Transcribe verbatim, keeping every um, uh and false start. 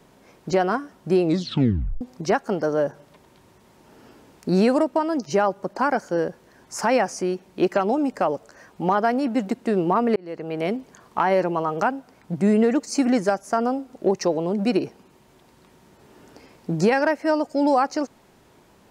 жана деңиз жакындыгы. Европанын жалпы тарыхы, саясий, экономикалык, маданий бирдиктүү мамилелери менен айырмаланган дүйнөлүк цивилизациянын очогунун бири. Географиялык улуу ачыл